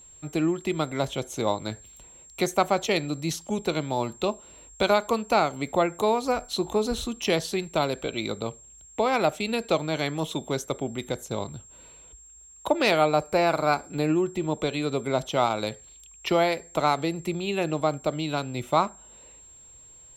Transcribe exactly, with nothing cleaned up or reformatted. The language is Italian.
durante l'ultima glaciazione, che sta facendo discutere molto per raccontarvi qualcosa su cosa è successo in tale periodo. Poi alla fine torneremo su questa pubblicazione. Com'era la Terra nell'ultimo periodo glaciale, cioè tra ventimila e novantamila anni fa?